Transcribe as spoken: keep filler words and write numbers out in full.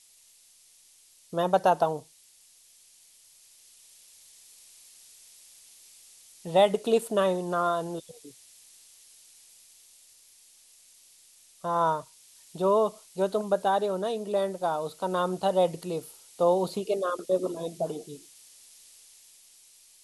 मैं बताता हूँ। रेडक्लिफ नाइन नान। हाँ, जो जो तुम बता रहे हो ना, इंग्लैंड का, उसका नाम था रेडक्लिफ। तो उसी के नाम पे वो लाइन पड़ी थी।